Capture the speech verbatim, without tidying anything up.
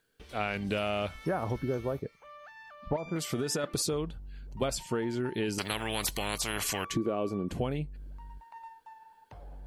And uh, yeah, I hope you guys like it. Sponsors for this episode, Wes Fraser is the number one sponsor for two thousand twenty.